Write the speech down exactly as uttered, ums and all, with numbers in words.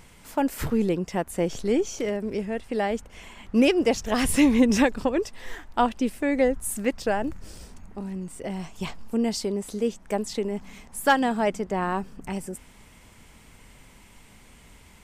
von Frühling tatsächlich. Ähm, ihr hört vielleicht neben der Straße im Hintergrund auch die Vögel zwitschern. Und äh, ja, wunderschönes Licht, ganz schöne Sonne heute da. Also